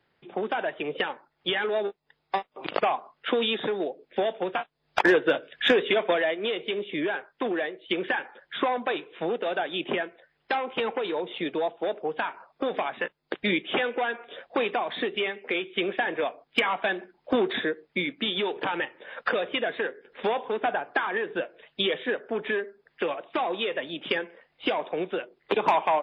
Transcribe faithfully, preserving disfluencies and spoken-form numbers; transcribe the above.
菩萨的形象，阎罗道初一十五佛菩萨日子是学佛人念经许愿度人行善双倍福德的一天，当天会有许多佛菩萨护法神与天官会到世间给行善者加分护持与庇佑他们。可惜的是，佛菩萨的大日子也是不知者造业的一天，小童子请好好